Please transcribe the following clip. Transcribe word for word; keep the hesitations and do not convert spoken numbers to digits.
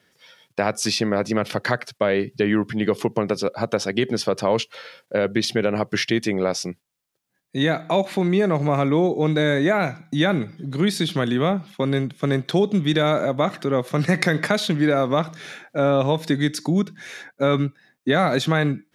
da hat sich hat jemand verkackt bei der European League of Football und das, hat das Ergebnis vertauscht, äh, bis ich mir dann habe bestätigen lassen. Ja, auch von mir nochmal Hallo und äh, ja, Jan, grüß dich mal lieber, von den, von den Toten wieder erwacht oder von der Concussion wieder erwacht, äh, hoffe dir geht's gut. Ähm, ja, ich meine,